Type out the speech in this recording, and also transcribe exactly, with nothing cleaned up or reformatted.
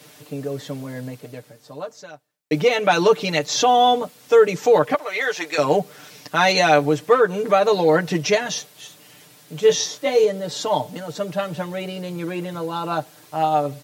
can go somewhere and make a difference. So let's uh, begin by looking at Psalm thirty-four. A couple of years ago, I uh, was burdened by the Lord to just just stay in this psalm. You know, sometimes I'm reading and you're reading a lot of uh,